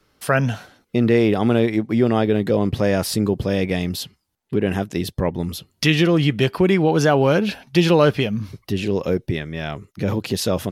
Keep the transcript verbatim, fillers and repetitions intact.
friend. Indeed. I'm gonna. You and I are going to go and play our single-player games. We don't have these problems. Digital ubiquity? What was our word? Digital opium. Digital opium, yeah. Go hook yourself